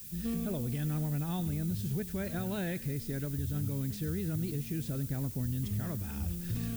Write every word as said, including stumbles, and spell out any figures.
Hello again, I'm Norman Olney, and this is Which Way L A, K C I W's ongoing series on the issues Southern Californians care about.